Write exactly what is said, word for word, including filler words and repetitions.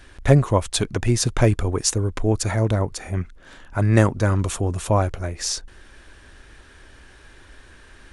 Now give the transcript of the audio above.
Pencroff took the piece of paper which the reporter held out to him, and knelt down before the fireplace.